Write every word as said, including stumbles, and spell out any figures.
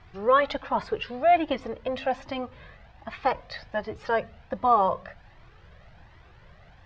right across, which really gives an interesting effect, that it's like the bark